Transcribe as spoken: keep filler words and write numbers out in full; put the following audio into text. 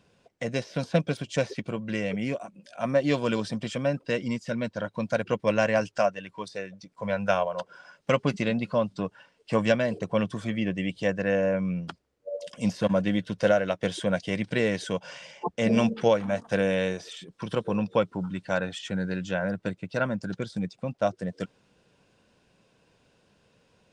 Ed e son sempre successi problemi. Io a a me io volevo semplicemente inizialmente raccontare proprio la realtà delle cose di come andavano, però poi ti rendi conto che ovviamente quando tu fai video devi chiedere mhmm, insomma devi tutelare la persona che hai ripreso e non puoi mettere sc purtroppo non puoi pubblicare scene del genere, perché chiaramente le persone ti contattano e te